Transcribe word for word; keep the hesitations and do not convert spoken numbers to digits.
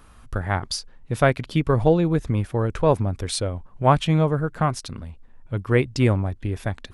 Perhaps, if I could keep her wholly with me for a twelvemonth or so, watching over her constantly, a great deal might be effected.